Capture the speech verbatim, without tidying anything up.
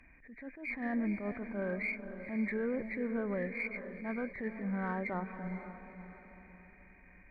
She took his hand in both of hers and drew it to her waist, never taking her eyes off him.